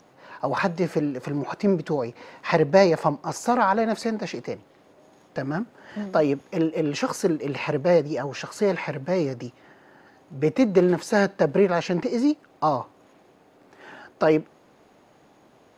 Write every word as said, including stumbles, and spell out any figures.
او حد في في المحيطين بتوعي حربايه فمأثره عليا نفسيا، ده شيء تاني. تمام؟ مم. طيب الشخص الحربايه دي او الشخصيه الحربايه دي بتدي لنفسها التبرير عشان تأذي؟ اه. طيب